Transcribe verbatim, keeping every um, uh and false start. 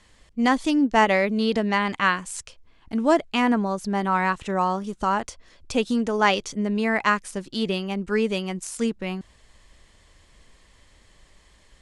Nothing better need a man ask. And what animals men are after all, he thought, taking delight in the mere acts of eating and breathing and sleeping.